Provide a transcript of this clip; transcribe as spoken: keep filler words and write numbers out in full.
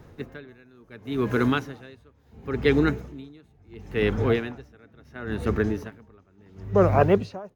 Está el verano educativo, pero más allá de eso, porque algunos niños este, obviamente se retrasaron en su aprendizaje por la pandemia. Bueno, ANEP ya